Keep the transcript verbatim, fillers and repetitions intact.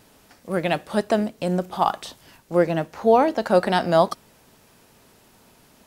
We're going to put them in the pot. We're going to pour the coconut milk.